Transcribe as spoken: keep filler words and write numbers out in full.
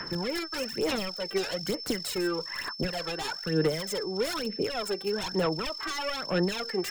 it really feels like you're addicted to whatever that food is. It really feels like you have no willpower or no control